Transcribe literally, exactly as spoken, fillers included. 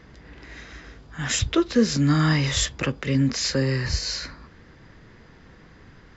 а что ты знаешь про принцесс